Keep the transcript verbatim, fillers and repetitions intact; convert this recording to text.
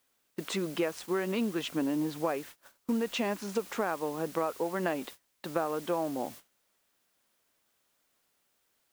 The two guests were an Englishman and his wife, whom the chances of travel had brought overnight to Valedolmo.